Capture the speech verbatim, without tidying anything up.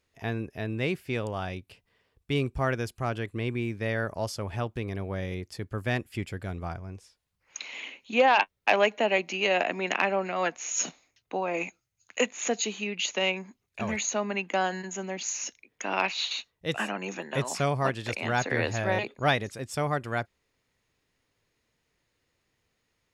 and and they feel like being part of this project, maybe they're also helping in a way to prevent future gun violence. Yeah, I like that idea. I mean, I don't know. It's, boy, it's such a huge thing. And oh, there's so many guns and there's, gosh, it's, I don't even know. It's so hard to just wrap your is, head. Right? right. It's, it's so hard to wrap